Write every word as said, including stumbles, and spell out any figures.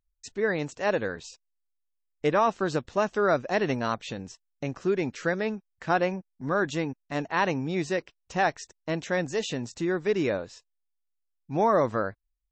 experienced editors. It offers a plethora of editing options, including trimming, cutting, merging, and adding music, text, and transitions to your videos. Moreover,